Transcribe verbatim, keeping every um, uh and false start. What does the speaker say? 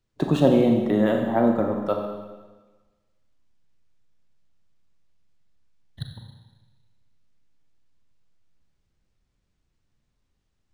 الكشري ايه انت اخر حاجة جربتها؟